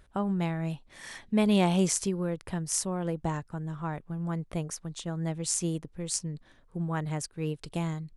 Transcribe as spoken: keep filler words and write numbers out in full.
Oh, Mary, many a hasty word comes sorely back on the heart when one thinks one shall never see the person whom one has grieved again.